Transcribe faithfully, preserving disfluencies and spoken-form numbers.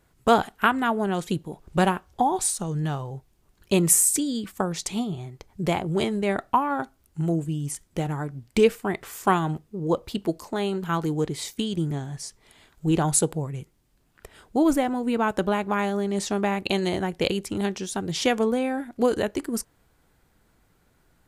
But I'm not one of those people. But I also know and see firsthand that when there are movies that are different from what people claim Hollywood is feeding us, we don't support it. What was that movie about the black violinist from back in the like the eighteen hundreds or something? Chevalier? Well, I think it was.